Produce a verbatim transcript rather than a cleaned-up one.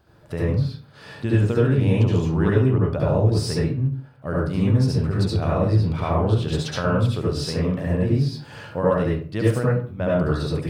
things? Did the thirty angels really rebel with Satan? Are demons and principalities and powers just terms for the same entities? Or are they different members of the